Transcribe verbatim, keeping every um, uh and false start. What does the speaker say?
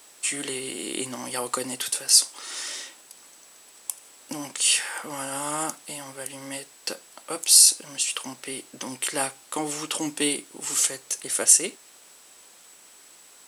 et, et non, il reconnaît de toute façon. Donc voilà, et on va lui mettre, hop, je me suis trompé. Donc là, quand vous vous trompez, vous faites effacer.